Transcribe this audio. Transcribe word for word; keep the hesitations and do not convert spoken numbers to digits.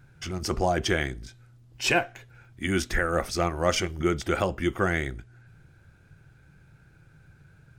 and supply chains. Check. Use tariffs on Russian goods to help Ukraine.